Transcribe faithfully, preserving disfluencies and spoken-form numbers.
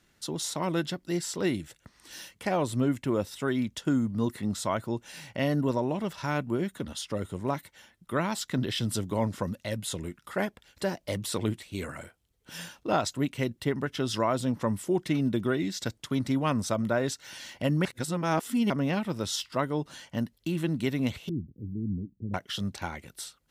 or silage up their sleeve. Cows moved to a three two milking cycle, and with a lot of hard work and a stroke of luck, grass conditions have gone from absolute crap to absolute hero. Last week had temperatures rising from fourteen degrees to twenty-one some days, and mechanism are coming out of the struggle and even getting ahead of their meat production targets.